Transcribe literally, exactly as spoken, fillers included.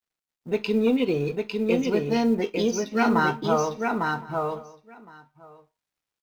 The community, the community is within the East Ramapo, East Ramapo.